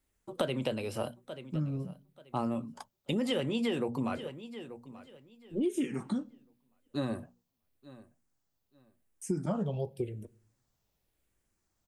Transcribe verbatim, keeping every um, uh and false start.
どっかで見たんだけどさ、うん。あの、エムジー はにじゅうろくもあるよ。にじゅうろく？ うん。それ誰が持ってるんだ？